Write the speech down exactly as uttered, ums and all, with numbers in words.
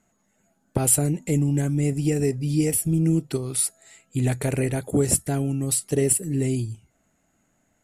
Pasan en una media de diez minutos y la carrera cuesta unos tres lei.